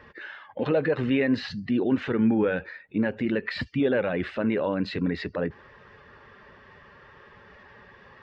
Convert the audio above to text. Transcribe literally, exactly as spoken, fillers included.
Ongelukkig weens die onvermoë en natuurlik stelery van die A N C munisipaliteit